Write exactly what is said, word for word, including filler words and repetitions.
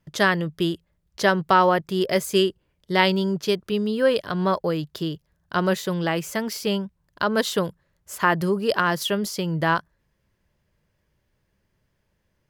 ꯃꯆꯥꯅꯨꯄꯤ ꯆꯝꯄꯥꯋꯇꯤ ꯑꯁꯤ ꯂꯥꯏꯅꯤꯡ ꯆꯦꯠꯄꯤ ꯃꯤꯑꯣꯏ ꯑꯃ ꯑꯣꯏꯈꯤ ꯑꯃꯁꯨꯡ ꯂꯥꯏꯁꯪꯁꯤꯡ ꯑꯃꯁꯨꯡ ꯁꯥꯙꯨꯒꯤ ꯑꯥꯁ꯭ꯔꯝꯁꯤꯡꯗ